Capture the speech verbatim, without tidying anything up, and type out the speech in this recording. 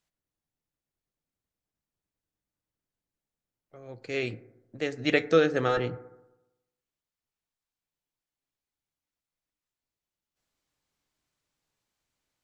Ok, des- directo desde Madrid.